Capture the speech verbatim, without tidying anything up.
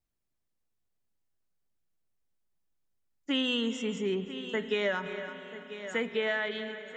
Sí, sí, sí, se queda, se queda ahí.